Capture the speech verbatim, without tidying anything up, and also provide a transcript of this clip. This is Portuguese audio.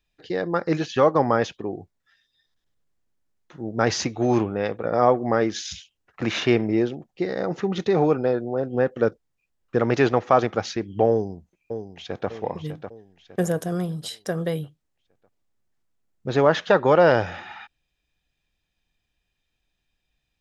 que é, eles jogam mais pro, pro mais seguro, né? Para algo mais clichê mesmo, que é um filme de terror, né? Não é, não é para, geralmente eles não fazem para ser bom, bom, de certa forma. Certa, certa Exatamente, forma. Também. Mas eu acho que agora